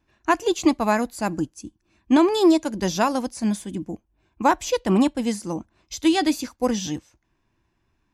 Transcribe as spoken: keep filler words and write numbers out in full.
Отличный поворот событий. Но мне некогда жаловаться на судьбу. Вообще-то мне повезло, что я до сих пор жив.